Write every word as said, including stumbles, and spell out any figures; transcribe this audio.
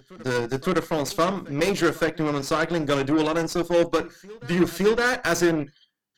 the, the Tour de France Femmes, major effect in women's cycling, going to do a lot and so forth. But do you feel that, as in,